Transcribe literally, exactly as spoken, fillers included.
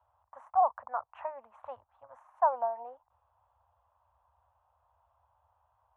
The stork could not truly sleep, he was so lonely.